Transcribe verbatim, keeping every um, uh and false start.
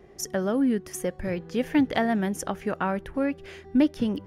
allow you to separate different elements of your artwork, making